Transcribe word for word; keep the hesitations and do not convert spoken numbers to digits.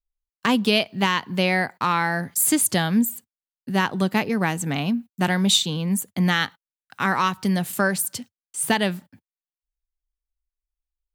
I get that there are systems that look at your resume that are machines and that are often the first set of